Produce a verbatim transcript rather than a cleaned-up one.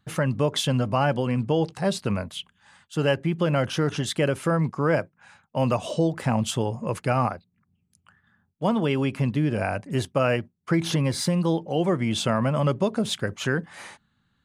different books in the Bible in both Testaments so that people in our churches get a firm grip on the whole counsel of God. One way we can do that is by preaching a single overview sermon on a book of Scripture